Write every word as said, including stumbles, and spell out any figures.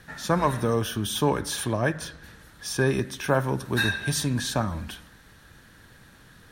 Some of those who saw its flight say it traveled with a hissing sound.